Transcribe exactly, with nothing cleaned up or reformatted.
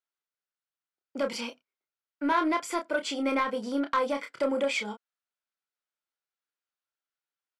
Dobře. Mám napsat, proč ji nenávidím a jak k tomu došlo.